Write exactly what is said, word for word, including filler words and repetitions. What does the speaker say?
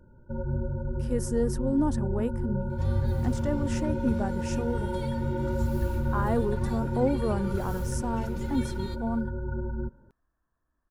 Kisses will not awaken me, and they will shake me by the shoulder. I will turn over on the other side and sleep on.